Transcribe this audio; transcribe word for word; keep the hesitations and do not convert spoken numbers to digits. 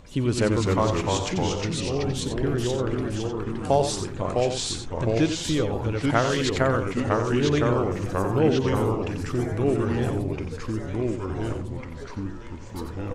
He was ever conscious to his own superiority, falsely conscious, and did feel that if Harry's character were really known, no world in truth over him.